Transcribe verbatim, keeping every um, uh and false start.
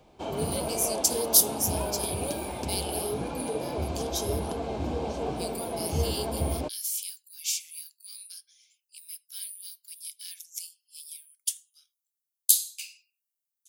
Hizi tatu za njano mbele yangu na kijani. Migomba hii ina afya kuashiria kwamba imepandwa kwenye ardhi yenye rutuba.